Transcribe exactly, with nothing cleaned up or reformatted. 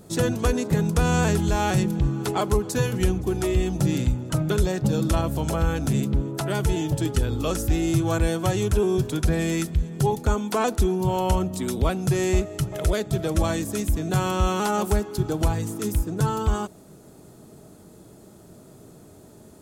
Money can buy life. A brutarian could name thee. Don't let your love for money drive into jealousy. Whatever you do today will come back to haunt you one day. A word to the wise is enough. A word to the wise is enough.